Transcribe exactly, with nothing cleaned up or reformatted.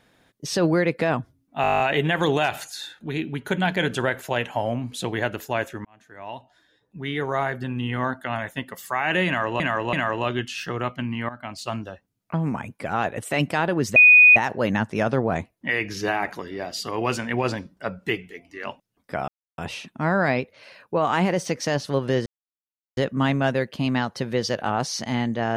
So where'd it go? Uh, it never left. We we could not get a direct flight home, so we had to fly through Montreal. We arrived in New York on, I think, a Friday, and our and our and our luggage showed up in New York on Sunday. Oh my God! Thank God it was that, that way, not the other way. Exactly. Yeah. So it wasn't it wasn't a big big deal. Gosh. All right. Well, I had a successful visit. My mother came out to visit us, and uh,